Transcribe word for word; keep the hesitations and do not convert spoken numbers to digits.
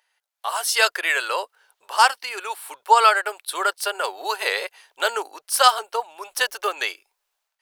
Asia క్రీడల్లో భారతీయులు football ఆడటం చూడొచ్చన్న ఊహే నన్ను ఉత్సాహంతో ముంచెత్తుతోంది.